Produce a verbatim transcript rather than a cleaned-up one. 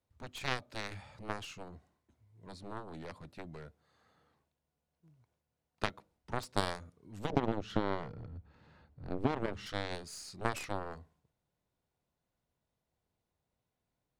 почати нашу розмову я хотів би так просто видернувши, вирвавши з нашого